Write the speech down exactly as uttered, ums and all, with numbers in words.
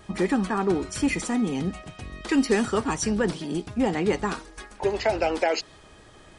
执政大陆七十三年，政权合法性问题越来越大。共产党到